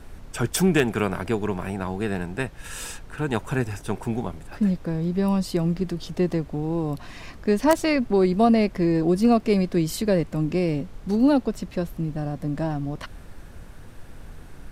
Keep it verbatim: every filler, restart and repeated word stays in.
절충된 그런 악역으로 많이 나오게 되는데 그런 역할에 대해서 좀 궁금합니다. 그러니까요. 이병헌 씨 연기도 기대되고 그 사실 뭐 이번에 그 오징어 게임이 또 이슈가 됐던 게 무궁화 꽃이 피었습니다라든가 뭐